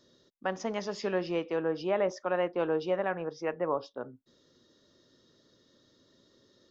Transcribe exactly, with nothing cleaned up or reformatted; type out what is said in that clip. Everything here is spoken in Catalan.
Va ensenyar sociologia i teologia a l'Escola de Teologia de la Universitat de Boston.